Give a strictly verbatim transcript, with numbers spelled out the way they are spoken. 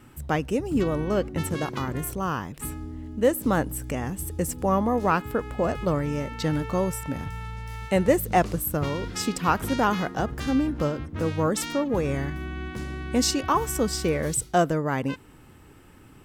by giving you a look into the artists' lives. This month's guest is former Rockford Poet Laureate Jenna Goldsmith. In this episode, she talks about her upcoming book, The Worse for Wear, and she also shares other writing.